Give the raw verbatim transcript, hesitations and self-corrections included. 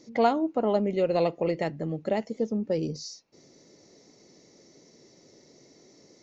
clau per a la millora de la qualitat democràtica d'un país.